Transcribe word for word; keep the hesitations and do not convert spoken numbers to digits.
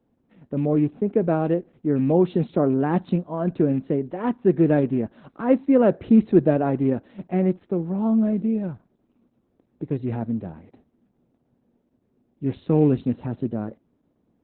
The more you think about it, your emotions start latching onto it and say, that's a good idea. I feel at peace with that idea. And it's the wrong idea because you haven't died. Your soulishness has to die.